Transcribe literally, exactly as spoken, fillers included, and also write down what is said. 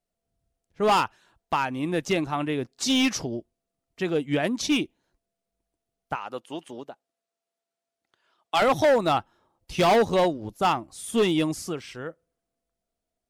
是吧？把您的健康这个基础，这个元气打得足足的。而后呢，调和五脏，顺应四时，